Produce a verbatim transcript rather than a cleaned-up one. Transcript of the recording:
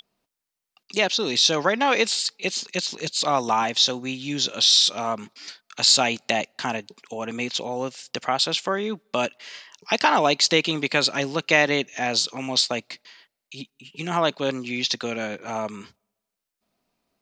Yeah, absolutely. So right now it's it's it's it's uh, live. So we use a s- um, a site that kind of automates all of the process for you. But I kind of like staking because I look at it as almost like y- you know how like when you used to go to um,